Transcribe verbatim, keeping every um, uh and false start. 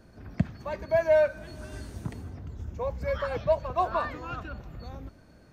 Zweite Bälle. Chance, nogmaals, nogmaals.